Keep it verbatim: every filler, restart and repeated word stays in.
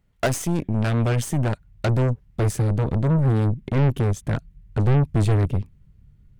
ꯑꯁꯤ ꯅꯝꯕꯔꯁꯤꯗ ꯑꯗꯣ ꯄꯩꯁꯥꯗꯣ ꯑꯗꯨꯝ ꯍꯌꯦꯡ ꯏꯟ ꯀꯦꯁꯇ ꯑꯗꯨꯝ ꯄꯤꯖꯔꯒꯦ꯫